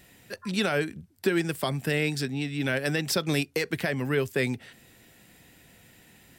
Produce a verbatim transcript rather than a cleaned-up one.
you know, doing the fun things and, you, you know, and then suddenly it became a real thing.